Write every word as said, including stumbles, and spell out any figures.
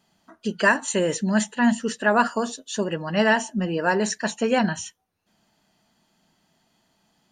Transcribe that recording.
Esta práctica se demuestra en sus trabajos sobre monedas medievales castellanas.